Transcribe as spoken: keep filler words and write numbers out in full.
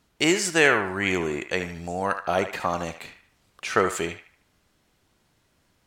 Is there really a more iconic trophy